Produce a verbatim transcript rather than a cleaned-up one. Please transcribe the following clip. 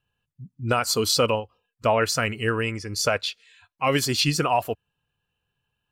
not so subtle dollar sign earrings and such. Obviously, she's an awful